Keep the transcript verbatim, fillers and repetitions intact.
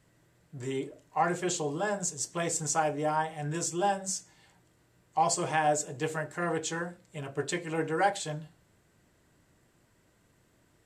The artificial lens is placed inside the eye, and this lens also has a different curvature in a particular direction